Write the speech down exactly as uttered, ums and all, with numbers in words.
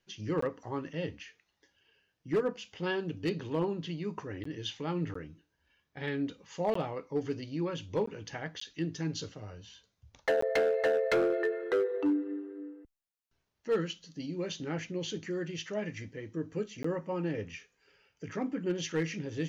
Europe on edge. Europe's planned big loan to Ukraine is floundering, and fallout over the U S boat attacks intensifies. First, the U S National Security Strategy paper puts Europe on edge. The Trump administration has issued